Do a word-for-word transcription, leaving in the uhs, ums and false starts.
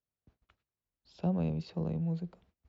самая веселая музыка